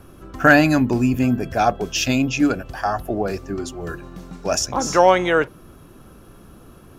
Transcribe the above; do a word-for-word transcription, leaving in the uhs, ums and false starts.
praying and believing that God will change you in a powerful way through his word. Blessings. I'm drawing your